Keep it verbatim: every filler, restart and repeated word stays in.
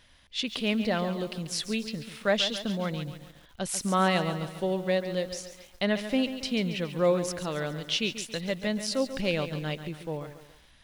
She came down looking sweet and fresh as the morning, a smile on the full red lips, and a faint tinge of rose color on the cheeks that had been so pale the night before.